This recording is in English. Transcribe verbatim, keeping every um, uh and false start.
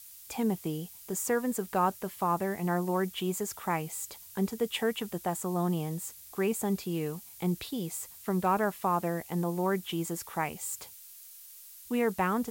Timothy, the servants of God the Father and our Lord Jesus Christ, unto the church of the Thessalonians, grace unto you, and peace, from God our Father and the Lord Jesus Christ. We are bound to